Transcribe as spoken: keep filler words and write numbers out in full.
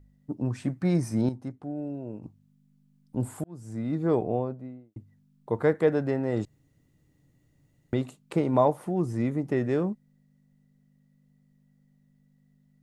um chipzinho, tipo um, um fusível, onde qualquer queda de energia meio que queimar o fusível, entendeu?